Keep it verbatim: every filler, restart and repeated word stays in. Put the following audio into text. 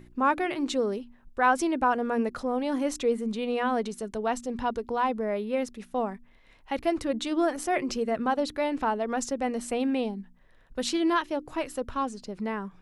Margaret and Julie, browsing about among the colonial histories and genealogies of the Weston Public Library years before, had come to a jubilant certainty that Mother's grandfather must have been the same man, but she did not feel quite so positive now.